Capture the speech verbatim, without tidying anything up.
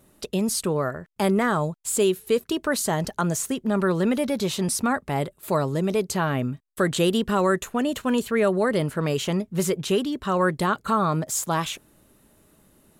in-store. And now, save fifty percent on the Sleep Number Limited Edition Smart Bed for a limited time. For J D Power twenty twenty-three award information, visit j d power dot com slash